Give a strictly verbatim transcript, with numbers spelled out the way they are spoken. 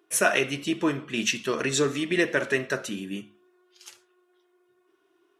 La sicurezza è di tipo implicito, risolvibile per tentativi.